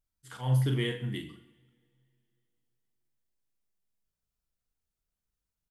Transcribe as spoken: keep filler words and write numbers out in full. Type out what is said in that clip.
Kanzler werden will.